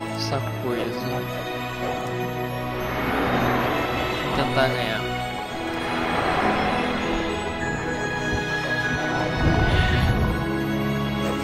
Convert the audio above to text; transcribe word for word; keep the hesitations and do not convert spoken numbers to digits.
essa coisa. Vou tentar ganhar.